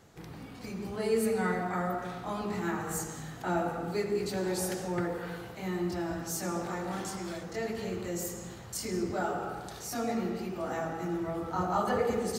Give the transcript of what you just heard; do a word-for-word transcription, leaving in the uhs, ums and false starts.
Be blazing our, our own paths uh, with each other's support. And uh, so I want to uh, dedicate this to, well, so many people out in the world. I'll, I'll dedicate this